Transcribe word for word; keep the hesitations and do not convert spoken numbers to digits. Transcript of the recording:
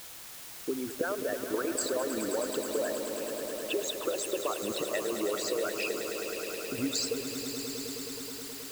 When you found that great song you want to play, just press the button to enter your selection. You see?